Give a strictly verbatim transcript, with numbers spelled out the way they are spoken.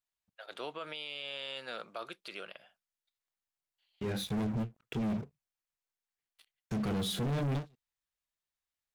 なんかドーパミンのバグってるよね。いや、それ本当に、だからそれを